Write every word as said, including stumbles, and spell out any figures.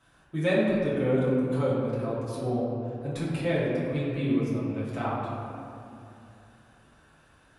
We then put the gird on the comb that held the swarm, and took care that the queen bee was not left out.